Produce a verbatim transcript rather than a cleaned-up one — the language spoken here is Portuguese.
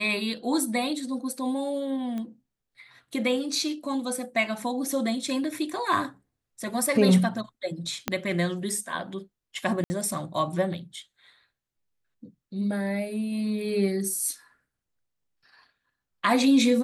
E os dentes não costumam. Porque dente, quando você pega fogo, o seu dente ainda fica lá. Você consegue identificar Sim. pelo dente, dependendo do estado de carbonização, obviamente. Mas a gengiva